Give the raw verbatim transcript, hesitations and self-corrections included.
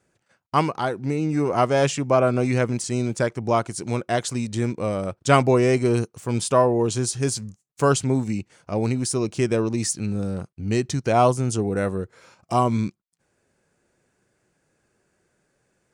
I'm, I, me and you, I've asked you about it. I know you haven't seen Attack the Block. It's when actually Jim, uh, John Boyega from Star Wars, his his first movie uh, when he was still a kid, that released in the mid two thousands or whatever. Um,